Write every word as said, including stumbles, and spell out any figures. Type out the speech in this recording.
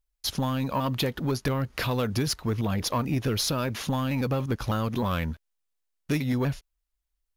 flying object was dark-colored disk with lights on either side flying above the cloud line. The U F